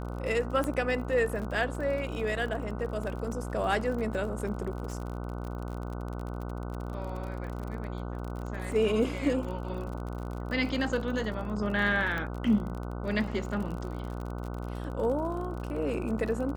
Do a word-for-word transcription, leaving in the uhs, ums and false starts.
es básicamente sentarse y ver a la gente pasar con sus caballos mientras hacen trucos. Oh, me parece muy bonito. ¿Sabes? Sí. Que, oh, bueno, aquí nosotros le llamamos una, una fiesta montuya. Oh, ok, interesante.